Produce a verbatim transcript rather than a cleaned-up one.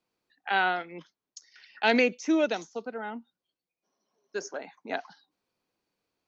Um, I made two of them. Flip it around this way. Yeah.